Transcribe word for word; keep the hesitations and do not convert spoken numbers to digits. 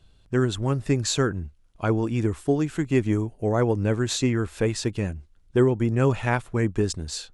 There is one thing certain, I will either fully forgive you or I will never see your face again. There will be no halfway business.